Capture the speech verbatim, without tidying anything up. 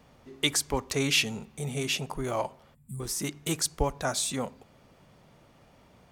The exportation in Haitian Creole, you will say exportation.